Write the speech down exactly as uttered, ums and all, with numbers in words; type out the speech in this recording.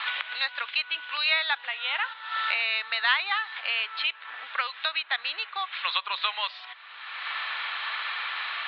Nuestro kit incluye la playera, eh, medalla, eh, chip, un producto vitamínico. Nosotros somos